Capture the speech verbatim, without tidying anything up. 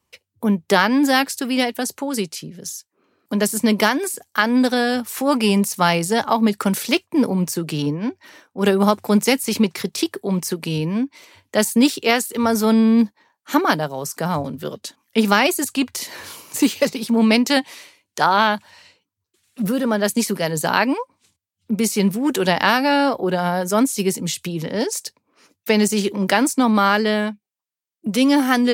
Und dann sagst du wieder etwas Positives. Und das ist eine ganz andere Vorgehensweise, auch mit Konflikten umzugehen oder überhaupt grundsätzlich mit Kritik umzugehen, dass nicht erst immer so ein Hammer daraus gehauen wird. Ich weiß, es gibt sicherlich Momente, da würde man das nicht so gerne sagen. Ein bisschen Wut oder Ärger oder Sonstiges im Spiel ist. Wenn es sich um ganz normale Dinge handelt,